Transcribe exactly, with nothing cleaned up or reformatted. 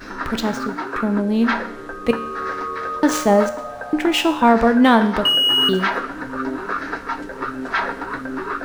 protested Tourmaline. The says, country shall harbor none but thee.